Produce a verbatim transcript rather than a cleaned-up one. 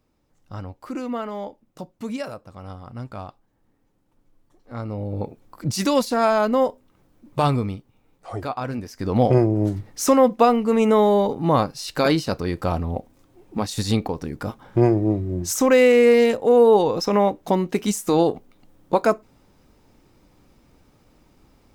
あの車のトップギアだったかな、なんかあの自動車の番組があるんですけども、はいうんうん、その番組の、まあ、司会者というかあの、まあ、主人公というか、うんうんうん、それをそのコンテキストを分かっ